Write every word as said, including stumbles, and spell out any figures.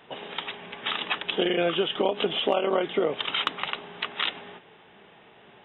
So you're going to just go up and slide it right through.